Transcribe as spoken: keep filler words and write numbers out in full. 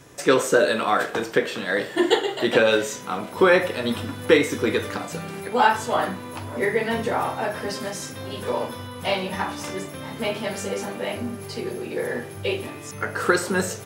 skill set in art is Pictionary because I'm quick and you can basically get the concept. Last one. You're gonna draw a Christmas eagle and you have to just make him say something to your agents. A Christmas